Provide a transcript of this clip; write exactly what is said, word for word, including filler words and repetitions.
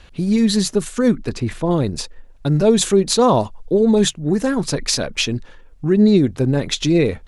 he uses the fruit that he finds, and those fruits are, almost without exception, renewed the next year.